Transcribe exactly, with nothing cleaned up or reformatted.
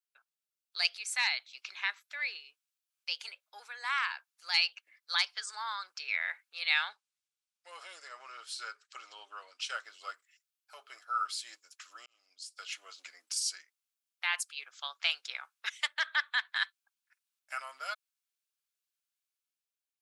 Like you said, you can have three. They can overlap. Like, life is long, dear, you know? Well, if anything, I would have said putting the little girl in check is like helping her see the dreams that she wasn't getting to see. That's beautiful. Thank you. And on that